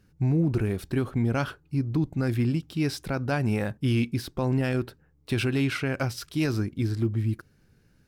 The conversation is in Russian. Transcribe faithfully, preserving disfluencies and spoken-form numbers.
Мудрые в трех мирах идут на великие страдания и исполняют тяжелейшие аскезы из любви.